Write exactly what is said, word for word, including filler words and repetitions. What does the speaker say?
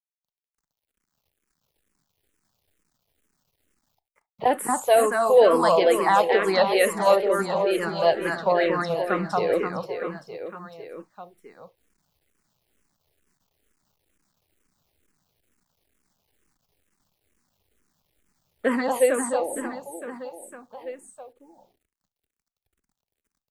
That's, That's so, so cool. Like, like it's actively a historical museum that Victorians will come to. Come to. Come to. Come to. Come to. That is so cool. That is so cool. That is so cool.